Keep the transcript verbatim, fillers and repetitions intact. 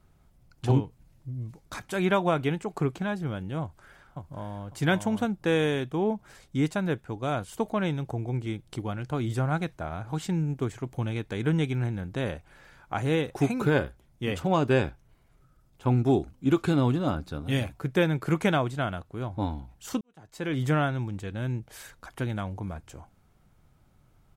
뭐 갑자기라고 하기에는 좀 그렇긴 하지만요. 어, 지난 어. 총선 때도 이해찬 대표가 수도권에 있는 공공기관을 더 이전하겠다, 혁신도시로 보내겠다 이런 얘기는 했는데 아예 국회, 행... 예. 청와대, 정부 이렇게 나오지는 않았잖아요. 예, 그때는 그렇게 나오지는 않았고요. 어. 수도 자체를 이전하는 문제는 갑자기 나온 건 맞죠.